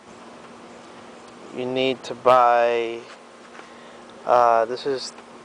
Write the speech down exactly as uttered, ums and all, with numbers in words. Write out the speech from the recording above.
you need to buy, uh, this is